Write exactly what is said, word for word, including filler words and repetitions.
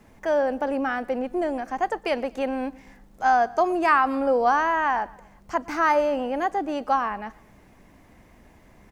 เกินปริมาณไปนิดนึงอะค่ะถ้าจะเปลี่ยนไปกินต้มยำหรือว่าผัดไทยอย่างนี้ก็น่าจะดีกว่านะ